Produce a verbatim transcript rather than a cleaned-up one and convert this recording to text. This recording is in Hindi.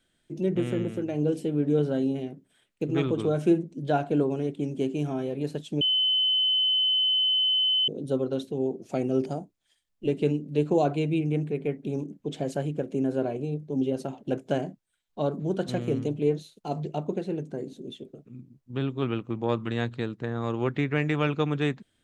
कितने डिफरेंट डिफरेंट हम्म। एंगल से वीडियोस आई हैं, कितना कुछ हुआ बिल्कुल। है, फिर जाके लोगों ने यकीन किया कि हाँ यार ये सच में जबरदस्त वो फाइनल था। लेकिन देखो आगे भी इंडियन क्रिकेट टीम कुछ ऐसा ही करती नजर आएगी, तो मुझे ऐसा लगता है। और बहुत अच्छा खेलते हैं हम्म। प्लेयर्स। आप आपको कैसे लगता है इस विषय पर? बिल्कुल बिल्कुल, बहुत बढ़िया खेलते हैं। और वो टी ट्वेंटी वर्ल्ड कप मुझे